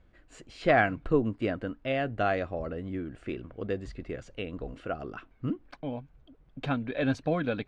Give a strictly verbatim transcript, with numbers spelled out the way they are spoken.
kärnpunkt egentligen, är Die Hard en julfilm? Och det diskuteras en gång för alla. Mm? Ja. Kan du, är det en spoiler eller